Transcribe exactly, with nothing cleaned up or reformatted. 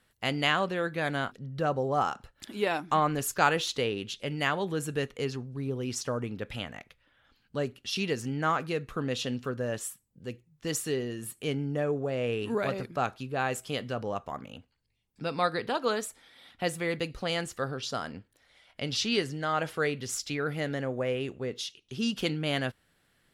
And now they're gonna double up yeah. on the Scottish stage. And now Elizabeth is really starting to panic. Like, she does not give permission for this. Like, this is in no way, right. what the fuck? You guys can't double up on me. But Margaret Douglas has very big plans for her son. And she is not afraid to steer him in a way which he can manifest